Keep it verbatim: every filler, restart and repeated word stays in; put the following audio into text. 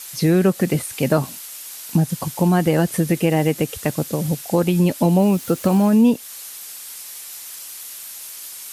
じゅうろくですけど、まずここまでは続けられてきたことを誇りに思うとともに、